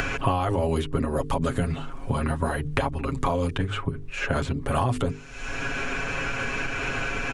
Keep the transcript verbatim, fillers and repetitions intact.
Uh, I've always been a Republican whenever I dabbled in politics, which hasn't been often.